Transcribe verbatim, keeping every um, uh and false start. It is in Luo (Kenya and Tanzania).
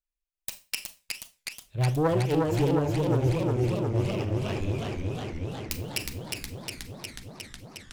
Rabuan